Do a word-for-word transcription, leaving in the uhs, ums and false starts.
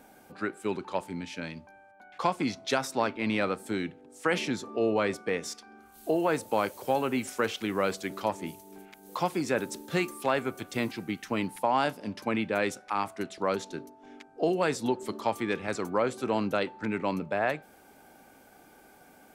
Drip filter coffee machine. Coffee's just like any other food. Fresh is always best. Always buy quality, freshly roasted coffee. Coffee's at its peak flavour potential between five and twenty days after it's roasted. Always look for coffee that has a roasted on date printed on the bag